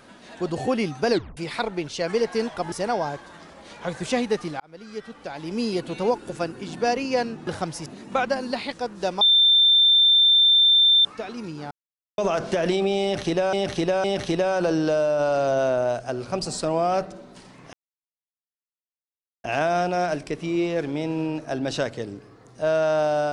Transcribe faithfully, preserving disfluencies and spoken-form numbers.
ودخول البلد في حرب شاملة قبل سنوات، حيث شهدت العملية التعليمية توقفا إجباريا لخمس بعد أن لحقت دمار التعليمية. الوضع التعليمي خلال خلال خلال الخمس سنوات عانى الكثير من المشاكل.